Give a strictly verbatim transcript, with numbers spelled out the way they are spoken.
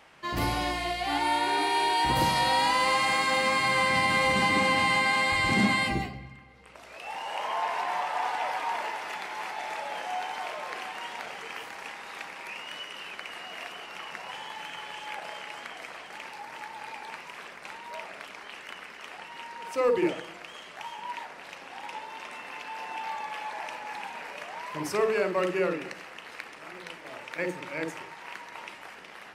Serbia. From Serbia and Bulgaria. Excellent, excellent.